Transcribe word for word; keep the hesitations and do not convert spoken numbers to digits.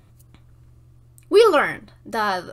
We learned that